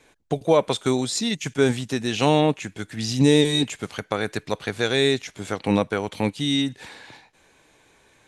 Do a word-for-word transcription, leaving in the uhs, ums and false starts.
Pourquoi? Parce que aussi, tu peux inviter des gens, tu peux cuisiner, tu peux préparer tes plats préférés, tu peux faire ton apéro tranquille.